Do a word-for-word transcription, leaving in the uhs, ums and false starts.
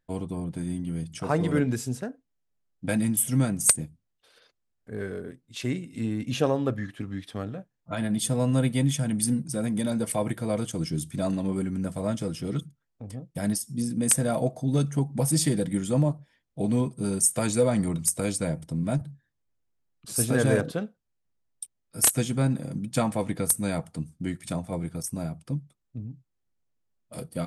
Doğru doğru dediğin gibi. Çok Hangi doğru. bölümdesin sen? Ben endüstri mühendisliği. Ee, şey e, iş alanı da büyüktür büyük ihtimalle. Aynen iş alanları geniş. Hani bizim zaten genelde fabrikalarda çalışıyoruz. Planlama bölümünde falan çalışıyoruz. Hı hı. Yani biz mesela okulda çok basit şeyler görürüz ama onu e, stajda ben gördüm. Stajda yaptım ben. Stajı nerede Staja, yaptın? stajı ben e, bir cam fabrikasında yaptım. Büyük bir cam fabrikasında yaptım. Hı hı. E, Ya